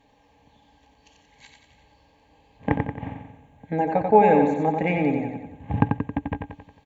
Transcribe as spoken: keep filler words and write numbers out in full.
На какое усмотрение?